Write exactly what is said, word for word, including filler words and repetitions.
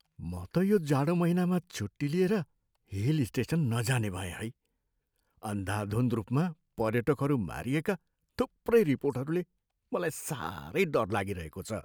म त यो जाडो महिनामा छुट्टी लिएर हिल स्टेसन नजाने भएँ है। अन्धाधुन्ध रूपमा पर्यटकहरू मारिएका थुप्रै रिपोर्टहरूले मलाई साह्रै डर लागिरहेको छ।